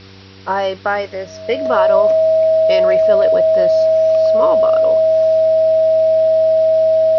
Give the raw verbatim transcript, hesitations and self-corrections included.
I buy this big bottle and refill it with this small bottle.